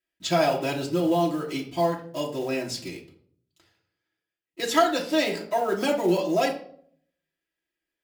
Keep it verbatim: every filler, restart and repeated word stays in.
child that is no longer a part of the landscape. It's hard to think or remember what life